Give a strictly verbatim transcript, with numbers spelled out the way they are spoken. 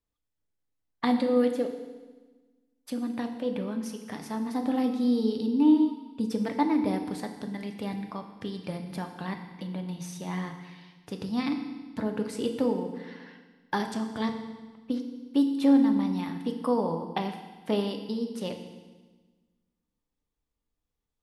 Aduh, cu- cuman tape doang sih Kak. Sama satu lagi, ini di Jember kan ada Pusat Penelitian Kopi dan Coklat Indonesia. Jadinya produksi itu eh, coklat pi- Pico namanya, Vico, F V I C.